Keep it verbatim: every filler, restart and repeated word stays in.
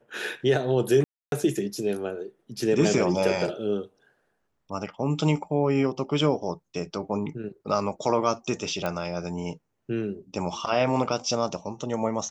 いや、もう全然安いですよ、いちねんまえ。いちねんですまえまで行っちゃったら。よね。うん。まあ、で、本当にこういうお得情報ってどこに、うん。あの、転がってて知らない間に、うん。でも早い者勝ちだなって本当に思います。